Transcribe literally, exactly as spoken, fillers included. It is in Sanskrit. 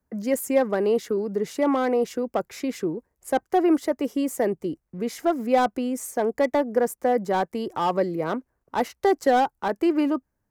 राज्यस्य वनेषु दृश्यमाणेषु पक्षिषु सप्तविंशतिः सन्ति, विश्वव्यापि संकटग्रस्त जाति आवल्याम्, अष्ट च अतिविलुप्ताः